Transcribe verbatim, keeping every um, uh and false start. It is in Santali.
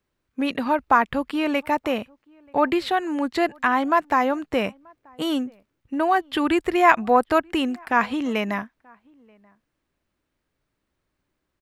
ᱢᱤᱫᱦᱚᱲ ᱯᱟᱴᱷᱚᱠᱤᱭᱟᱹ ᱞᱮᱠᱟᱛᱮ, ᱚᱰᱤᱥᱚᱱ ᱢᱩᱪᱟᱹᱫ ᱟᱭᱢᱟ ᱛᱟᱭᱚᱢ ᱛᱮ ᱤᱧ ᱱᱚᱶᱟ ᱪᱩᱨᱤᱛ ᱨᱮᱭᱟᱜ ᱵᱚᱛᱚᱨ ᱛᱤᱧ ᱠᱟᱹᱦᱤᱞ ᱞᱮᱱᱟ ᱾